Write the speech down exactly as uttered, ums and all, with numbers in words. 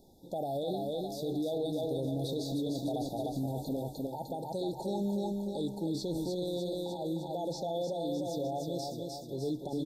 para él sería bueno, pero no sé si viene para acá, no creo. Aparte del Kun, el Kun se fue al Barça ahora y se va a Messi, es el pan.